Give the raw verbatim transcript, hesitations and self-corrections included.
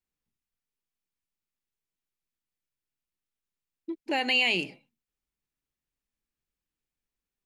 Não tá nem aí.